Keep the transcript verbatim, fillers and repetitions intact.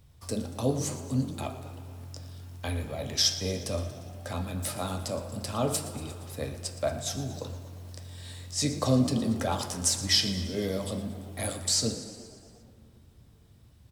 Auf und ab. Eine Weile später kam mein Vater und half Birfeld beim Suchen. Sie konnten im Garten zwischen Möhren, Erbsen